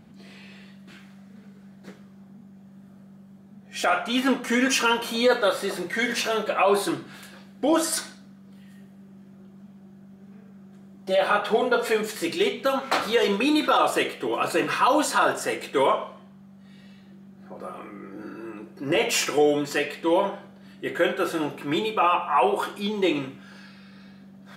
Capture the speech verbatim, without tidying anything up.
Statt diesem Kühlschrank hier, das ist ein Kühlschrank aus dem Bus, der hat hundertfünfzig Liter. Hier im Minibar-Sektor, also im Haushaltssektor oder im Netzstromsektor, ihr könnt das im Minibar auch in den